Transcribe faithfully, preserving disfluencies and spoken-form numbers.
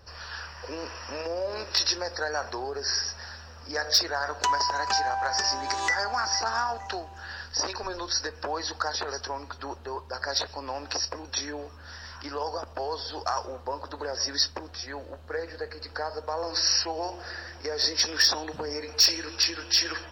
com um monte de metralhadoras e atiraram, começaram a atirar para cima e gritar, é um assalto. Cinco minutos depois o caixa eletrônico do, do, da Caixa Econômica explodiu e logo após o, a, o Banco do Brasil explodiu, o prédio daqui de casa balançou e a gente no chão do banheiro, tiro, tiro, tiro,